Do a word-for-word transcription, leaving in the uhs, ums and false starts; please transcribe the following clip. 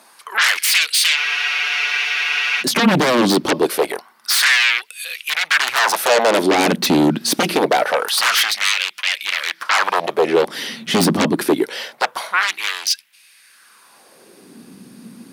Right, so, so... Stormy Daniels is a public figure. So, uh, anybody has a fair amount of latitude speaking about her. So she's not a, you know, a private individual. She's a public figure. The point is,